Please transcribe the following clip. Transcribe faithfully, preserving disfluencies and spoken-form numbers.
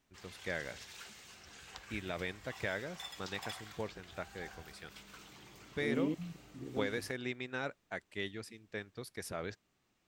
que hagas y la venta que hagas, manejas un porcentaje de comisión. Pero puedes eliminar aquellos intentos que sabes